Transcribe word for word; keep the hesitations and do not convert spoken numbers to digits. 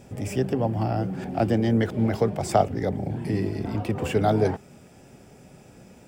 veintisiete vamos a, a tener un mejor pasar, digamos, eh, institucional del